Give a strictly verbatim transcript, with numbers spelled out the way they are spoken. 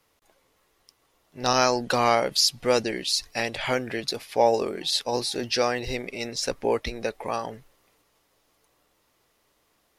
Niall Garve's brothers and hundreds of followers also joined him in supporting the Crown.